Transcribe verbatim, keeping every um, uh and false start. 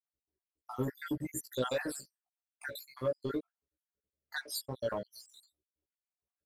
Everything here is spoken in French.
soixante-dix treize quatre-vingt-deux quatre cent quarante.